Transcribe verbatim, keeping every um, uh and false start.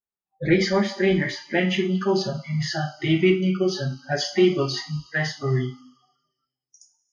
Racehorse trainers Frenchy Nicholson and his son David Nicholson had stables in Prestbury.